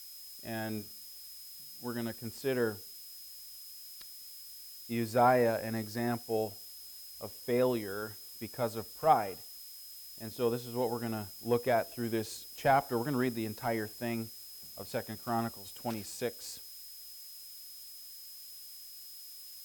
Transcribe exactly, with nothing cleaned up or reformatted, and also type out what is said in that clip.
And we're going to consider Uzziah an example of failure because of pride. And so this is what we're going to look at through this chapter. We're going to read the entire thing of Second Chronicles twenty-six.